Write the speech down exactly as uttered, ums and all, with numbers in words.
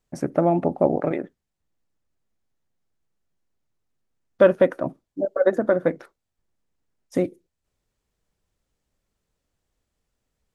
Ese estaba un poco aburrido. Perfecto, me parece perfecto. Sí.